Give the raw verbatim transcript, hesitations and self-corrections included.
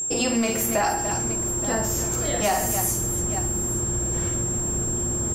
You mixed up. Yes. Yes. Yes.